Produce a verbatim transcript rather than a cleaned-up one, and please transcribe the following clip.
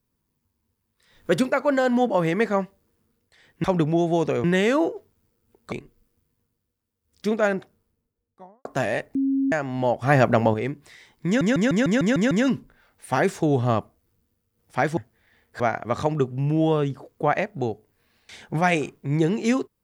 Và chúng ta có nên mua bảo hiểm hay không? Không được mua vô tội. Nếu chúng ta có thể một hai hợp đồng bảo hiểm, nhưng nhưng nhưng nhưng nhưng nhưng, nhưng phải phù hợp, phải phù và và không được mua qua ép buộc. Vậy những yếu